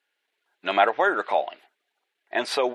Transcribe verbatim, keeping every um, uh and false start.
no matter where you're calling. And so